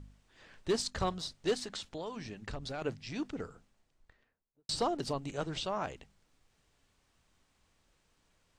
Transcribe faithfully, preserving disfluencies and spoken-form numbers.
This comes, this explosion comes out of Jupiter. The sun is on the other side.